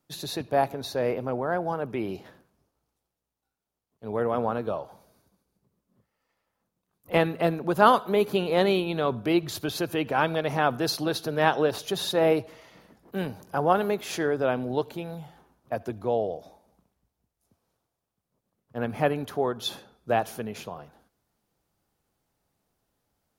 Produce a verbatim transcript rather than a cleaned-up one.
Just to sit back and say, am I where I want to be? And where do I want to go? And and without making any, you know, big specific, I'm going to have this list and that list, just say, mm, I want to make sure that I'm looking at the goal. And I'm heading towards that finish line.